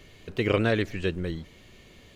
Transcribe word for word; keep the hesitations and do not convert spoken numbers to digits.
Tegrenali fused mailly.